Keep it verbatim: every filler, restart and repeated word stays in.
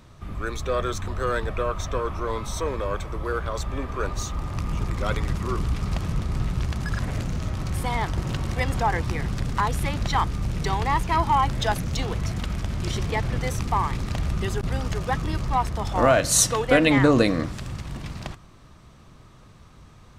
Grimsdottir is comparing a Dark Star drone sonar to the warehouse blueprints. She'll be guiding you through. Sam, Grimsdottir here. I say jump. Don't ask how high, just do it. You should get through this fine. There's a room directly across the hall. Alright, burning building.